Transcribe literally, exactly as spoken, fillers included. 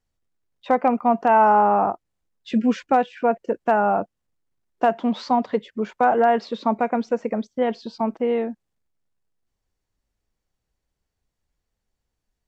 Tu vois, comme quand t'as, tu bouges pas, tu vois, que t'as, t'as ton centre et tu bouges pas. Là, elle se sent pas comme ça. C'est comme si elle se sentait. euh,